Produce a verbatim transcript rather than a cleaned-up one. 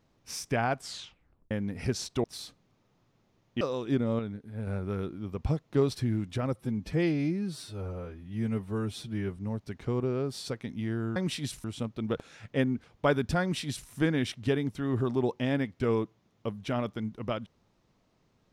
stats and historians. You know, uh, the the puck goes to Jonathan Toews, uh, University of North Dakota, second year. She's for something, but and by the time she's finished getting through her little anecdote of Jonathan about